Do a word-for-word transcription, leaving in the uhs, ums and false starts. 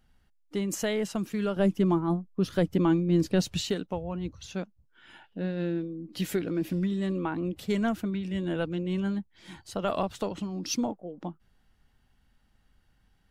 Det er en sag, som fylder rigtig meget hos rigtig mange mennesker, specielt borgerne i Korsør. Øh, de føler med familien, mange kender familien eller veninderne, så der opstår sådan nogle små grupper.